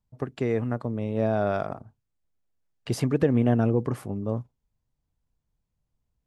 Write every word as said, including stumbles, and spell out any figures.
porque es una comedia que siempre termina en algo profundo.